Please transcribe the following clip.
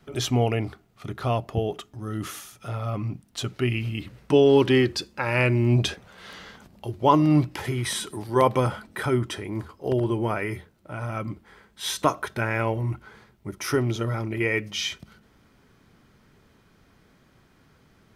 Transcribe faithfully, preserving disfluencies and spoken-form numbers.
this morning for the carport roof um, to be boarded and a one-piece rubber coating all the way, um, stuck down with trims around the edge.